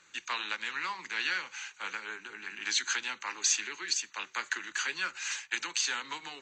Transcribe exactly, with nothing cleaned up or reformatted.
Ils parlent la même langue d'ailleurs. Les Ukrainiens parlent aussi le russe, ils ne parlent pas que l'ukrainien. Et donc il y a un moment